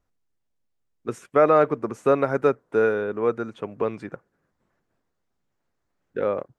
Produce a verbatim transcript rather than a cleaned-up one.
بس فعلا انا كنت بستنى حتة آه، الواد الشمبانزي ده. اه